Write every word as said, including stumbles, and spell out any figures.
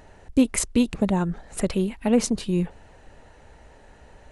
Speak, speak, madame, said he, I listen to you.